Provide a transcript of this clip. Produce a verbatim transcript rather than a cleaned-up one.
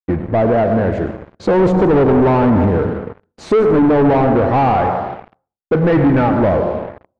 by that measure. So let's put a little line here. Certainly no longer high, but maybe not low.